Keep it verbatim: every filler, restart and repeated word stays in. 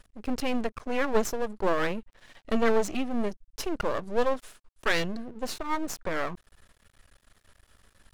It contained the clear whistle of glory, and there was even the tinkle of little friend the song sparrow.